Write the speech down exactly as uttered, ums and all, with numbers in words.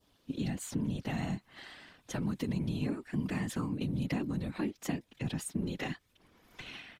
이었습니다. 잠 못 드는 이유 강다솜입니다. 문을 활짝 열었습니다.